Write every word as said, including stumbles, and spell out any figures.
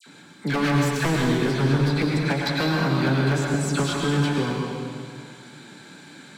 Going steady is a limiting factor on your distance to spiritual.